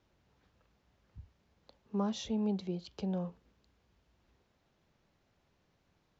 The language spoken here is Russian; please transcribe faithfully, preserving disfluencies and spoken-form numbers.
маша и медведь кино